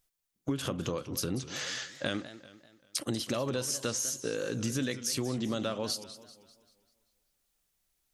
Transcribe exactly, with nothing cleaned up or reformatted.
ultra bedeutend sind. Ähm, und ich glaube, dass, dass äh, diese Lektion, die man daraus